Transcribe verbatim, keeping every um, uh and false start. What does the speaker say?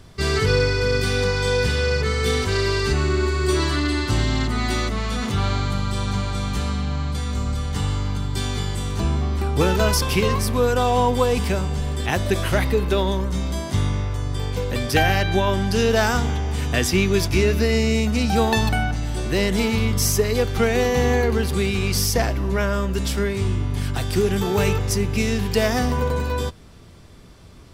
Well, us kids would all wake up at the crack of dawn, and Dad wandered out as he was giving a yawn. Then he'd say a prayer as we sat around the tree. I couldn't wait to give Dad